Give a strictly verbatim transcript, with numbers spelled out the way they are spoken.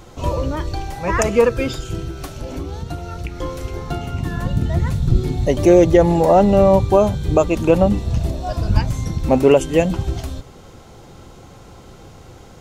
Oo nga. May tiger fish. Ay kayo dyan mo ano pa? Bakit ganon? Madulas. Madulas dyan.